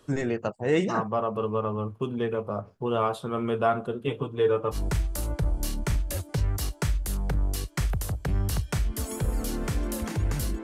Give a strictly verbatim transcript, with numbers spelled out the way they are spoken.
ले लेता था, यही हाँ, ना? बराबर बराबर, खुद लेता था, पूरा आश्रम में दान करके खुद लेता था।